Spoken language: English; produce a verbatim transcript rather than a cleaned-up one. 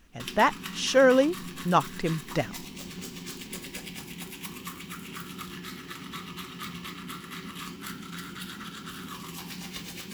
and that surely knocked him down.